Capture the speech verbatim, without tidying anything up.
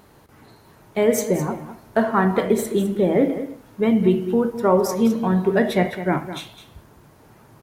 Elsewhere, a hunter is impaled when Bigfoot throws him onto a jack branch.